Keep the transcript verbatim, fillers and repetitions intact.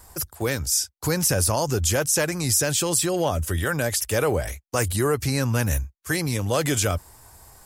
with Quince. Quince has all the jet-setting essentials you'll want for your next getaway, like European linen, premium luggage up.